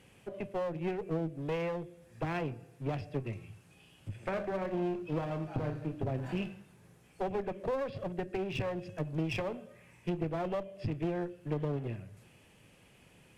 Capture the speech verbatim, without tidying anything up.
forty-four-year-old male died yesterday, February first, twenty twenty. Over the course of the patient's admission, he developed severe pneumonia.